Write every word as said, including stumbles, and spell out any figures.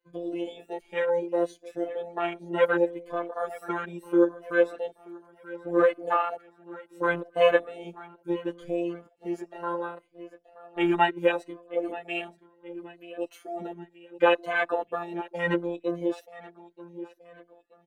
believe that Harry S. Truman might never have become our thirty-third president, were it not for an enemy who became his ally. And you might be asking, hey, my man, well, Truman got tackled by an enemy in his family.